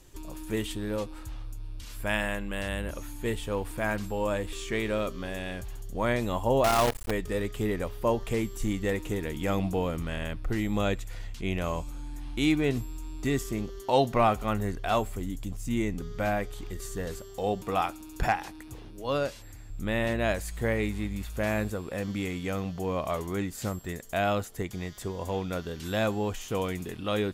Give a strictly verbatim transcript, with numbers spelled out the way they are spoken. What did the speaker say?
official fan, man, official fanboy, straight up, man. Wearing a whole outfit dedicated to four K T, dedicated to YoungBoy, man. Pretty much, you know, even dissing O-Block on his outfit. You can see in the back it says O-Block Pack. What? Man, that's crazy. These fans of N B A YoungBoy are really something else, taking it to a whole nother level, showing the loyalty